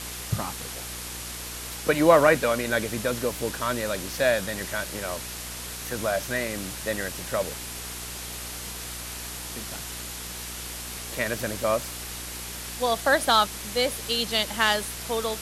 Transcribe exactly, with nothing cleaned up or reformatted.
profitable. But you are right, though. I mean, like, if he does go full Kanye, like you said, then you're kind of, you know, it's his last name, then you're into trouble. Big time. Candace, any thoughts? Well, first off, this agent has total